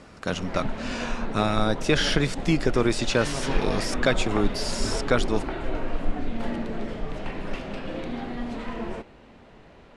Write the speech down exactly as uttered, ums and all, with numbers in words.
скажем так. А, те шрифты, которые сейчас э, скачивают с каждого